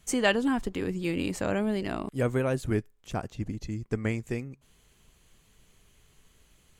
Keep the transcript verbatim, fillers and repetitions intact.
See, that doesn't have to do with uni, so I don't really know. Yeah, I've realised with ChatGPT, the main thing